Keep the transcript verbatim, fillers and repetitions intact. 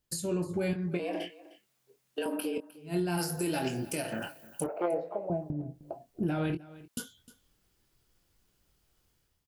solo pueden ver lo que queda el haz de la linterna, porque es como en laberintos